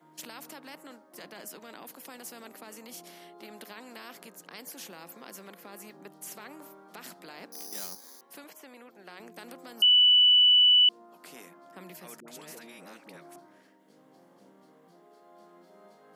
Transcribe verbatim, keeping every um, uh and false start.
Schlaftabletten und da ist irgendwann aufgefallen, dass wenn man quasi nicht dem Drang nachgeht, einzuschlafen, also wenn man quasi mit Zwang wach bleibt, ja. fünfzehn Minuten lang, dann wird man okay. Haben die festgestellt. Aber du musst dagegen ankämpfen.